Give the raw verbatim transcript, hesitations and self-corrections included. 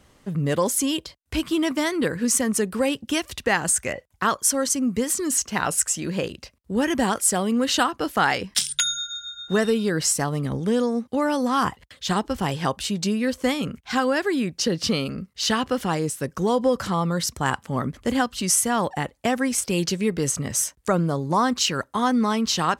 Middle seat? Picking a vendor who sends a great gift basket? Outsourcing business tasks you hate? What about selling with Shopify? Whether you're selling a little or a lot, Shopify helps you do your thing, however you cha-ching. Shopify is the global commerce platform that helps you sell at every stage of your business. From the launch your online shop